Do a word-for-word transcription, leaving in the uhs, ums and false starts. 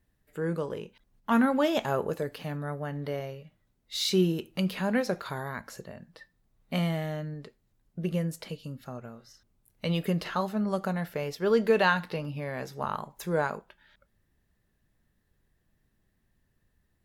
frugally. On her way out with her camera one day, she encounters a car accident and begins taking photos. And you can tell from the look on her face, really good acting here as well, throughout.